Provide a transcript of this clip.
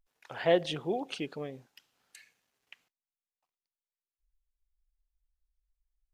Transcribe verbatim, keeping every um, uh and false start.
Red Hook? Calma aí.